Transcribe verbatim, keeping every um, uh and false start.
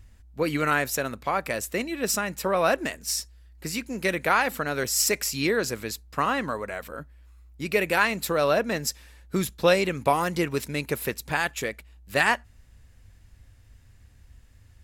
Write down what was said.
what you and I have said on the podcast, they need to sign Terrell Edmunds, because you can get a guy for another six years of his prime or whatever. You get a guy in Terrell Edmunds who's played and bonded with Minkah Fitzpatrick. That